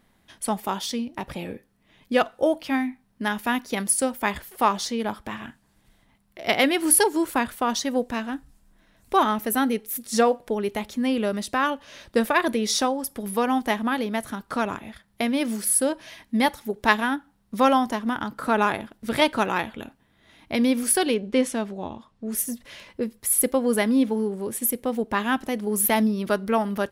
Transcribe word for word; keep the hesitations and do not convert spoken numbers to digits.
sont fâchés après eux. Il n'y a aucun enfant qui aime ça, faire fâcher leurs parents. Aimez-vous ça, vous, faire fâcher vos parents? Pas en faisant des petites jokes pour les taquiner, là, mais je parle de faire des choses pour volontairement les mettre en colère. Aimez-vous ça, mettre vos parents volontairement en colère, vraie colère, là. Aimez-vous ça, les décevoir? Ou si, si c'est pas vos amis, vos, vos, si c'est pas vos parents, peut-être vos amis, votre blonde, votre